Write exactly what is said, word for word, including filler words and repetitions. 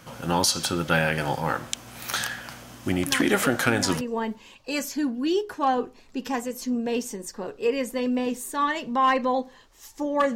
and also to the diagonal arm. We need three different kinds of... is who we quote because it's who Masons quote. It is the Masonic Bible for